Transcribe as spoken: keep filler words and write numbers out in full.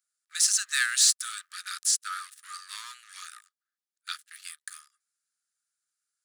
Missus Adair stood by that stile for a long while after he had gone.